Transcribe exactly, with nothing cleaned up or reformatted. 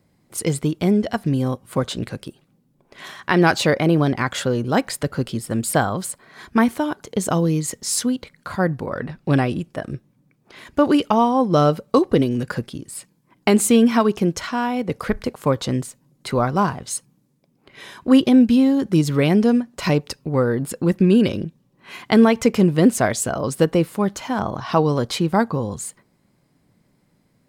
This is the end-of-meal fortune cookie. I'm not sure anyone actually likes the cookies themselves. My thought is always sweet cardboard when I eat them. But we all love opening the cookies and seeing how we can tie the cryptic fortunes to our lives. We imbue these random typed words with meaning and like to convince ourselves that they foretell how we'll achieve our goals.